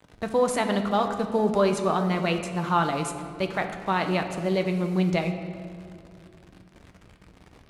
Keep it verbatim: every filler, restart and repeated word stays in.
Before seven o'clock, the four boys were on their way to the Harlows. They crept quietly up to the living room window.